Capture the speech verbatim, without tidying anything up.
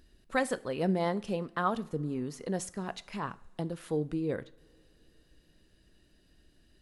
Presently a man came out of the mews in a Scotch cap and a full beard.